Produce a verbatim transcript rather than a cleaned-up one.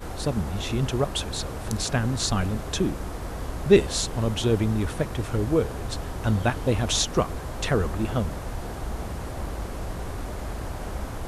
Suddenly she interrupts herself and stands silent too. This on observing the effect of her words, and that they have struck terribly home.